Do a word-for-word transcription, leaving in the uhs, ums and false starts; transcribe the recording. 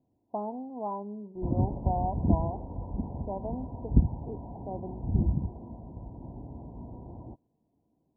one one zero four four seven six eight seven two.